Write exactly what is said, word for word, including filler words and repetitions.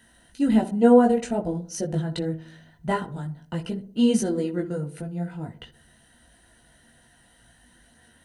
"You have no other trouble," said the hunter. "That one I can easily remove from your heart."